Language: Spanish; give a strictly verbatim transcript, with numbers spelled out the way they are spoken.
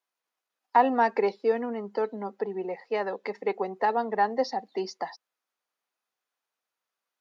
Alma creció en un entorno privilegiado que frecuentaban grandes artistas.